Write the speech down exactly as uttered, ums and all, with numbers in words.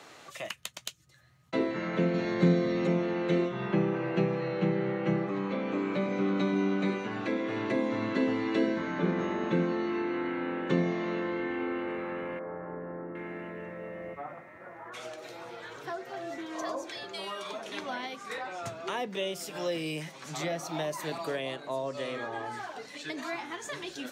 Okay. I basically just mess with Grant all day long. And Grant, how does that make you